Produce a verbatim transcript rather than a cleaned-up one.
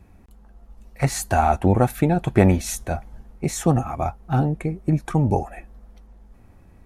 È stato un raffinato pianista e suonava anche il trombone.